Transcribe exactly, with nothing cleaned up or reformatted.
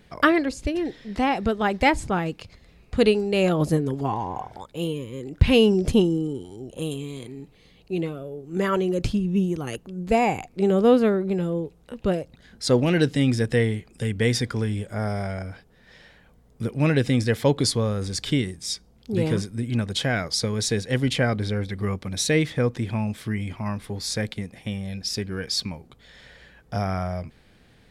I understand that, but like that's like putting nails in the wall and painting and, you know, mounting a T V like that. You know, those are, you know, but. So one of the things that they, they basically, uh, one of the things their focus was is kids. Because, yeah. the, you know, the child. So it says every child deserves to grow up in a safe, healthy, home-free, harmful, second-hand cigarette smoke. Um,